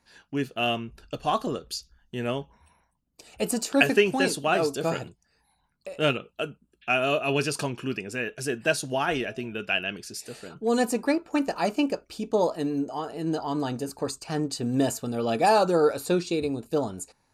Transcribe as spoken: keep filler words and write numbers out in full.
with um Apocalypse. You know, it's a terrific. I think point. That's why oh, it's different. No, no. I, I, I was just concluding. I said, I said that's why I think the dynamics is different. Well, and it's a great point that I think people in in the online discourse tend to miss when they're like, "Ah, oh, they're associating with villains."